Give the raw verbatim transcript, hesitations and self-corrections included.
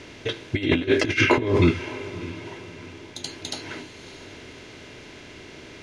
wie elliptische Kurven.